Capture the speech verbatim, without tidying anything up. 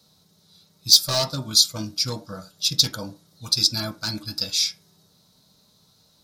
His father was from Jobra, Chittagong, what is now Bangladesh.